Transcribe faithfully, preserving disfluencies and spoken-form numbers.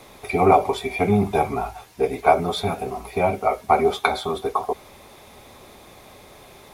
Inició la oposición interna, dedicándose a denunciar varios casos de corrupción.